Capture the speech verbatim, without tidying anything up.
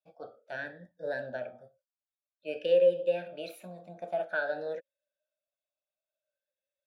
Kuttan ılan barбыт. Түөкэ эрэйдээх биир сыҥҥытын кытары хаалан олорор